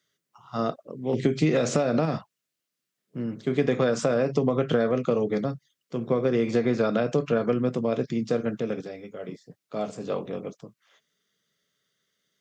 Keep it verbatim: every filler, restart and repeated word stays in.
हाँ, वो क्योंकि ऐसा है ना। हुँ, क्योंकि देखो ऐसा है तुम अगर ट्रैवल करोगे ना, तुमको अगर एक जगह जाना है तो ट्रैवल में तुम्हारे तीन चार घंटे लग जाएँगे गाड़ी से, कार से जाओगे अगर तो।